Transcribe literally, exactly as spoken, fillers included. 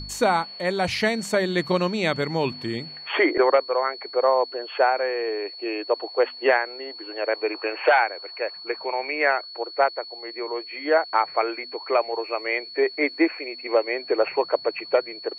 È la scienza e l'economia per molti? Sì, dovrebbero anche però pensare che dopo questi anni bisognerebbe ripensare, perché l'economia portata come ideologia ha fallito clamorosamente e definitivamente la sua capacità di interpretare